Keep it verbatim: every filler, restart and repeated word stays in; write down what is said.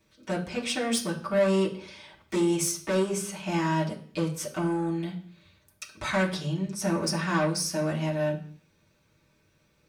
The pictures look great. The space had its own parking, so it was a house, so it had a